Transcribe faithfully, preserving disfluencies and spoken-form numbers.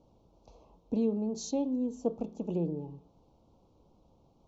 при уменьшении сопротивления